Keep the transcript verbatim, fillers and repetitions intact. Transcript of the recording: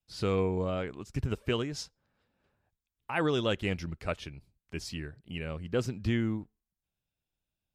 So uh, let's get to the Phillies. I really like Andrew McCutchen this year. You know, he doesn't do